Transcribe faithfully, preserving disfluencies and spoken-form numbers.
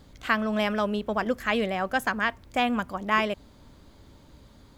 ทางโรงแรมเรามีประวัติลูกค้าอยู่แล้วก็สามารถแจ้งมาก่อนได้เลย